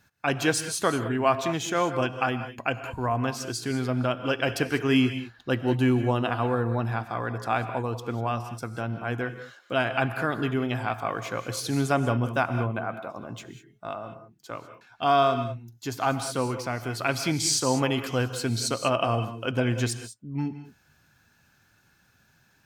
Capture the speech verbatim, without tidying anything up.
I just started rewatching a show, but I I promise as soon as I'm done, like I typically like will do one hour and one half hour at a time, although it's been a while since I've done either. But I, I'm currently doing a half hour show. As soon as I'm done with that, I'm going to Abbott Elementary. Um, so um, just I'm so excited for this. I've seen so many clips and so, uh, of that are just.